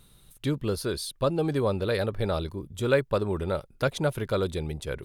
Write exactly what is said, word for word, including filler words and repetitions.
Du Plessis పంతొమ్మిది వందల ఎనభై నాలుగు జూలై పదమూడున దక్షిణాఫ్రికాలో జన్మించారు.